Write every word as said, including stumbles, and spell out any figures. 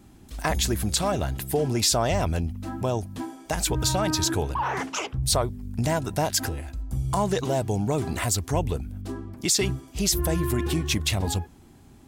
Actually from Thailand, formerly Siam, and, well, that's what the scientists call it. So, now that that's clear, our little airborne rodent has a problem. You see, his favourite YouTube channels are